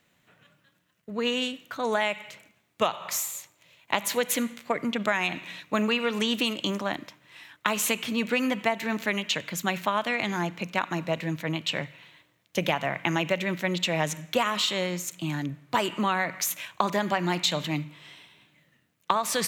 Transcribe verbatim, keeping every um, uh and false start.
We collect books. That's what's important to Brian. When we were leaving England, I said, can you bring the bedroom furniture? Because my father and I picked out my bedroom furniture together. And my bedroom furniture has gashes and bite marks, all done by my children. Also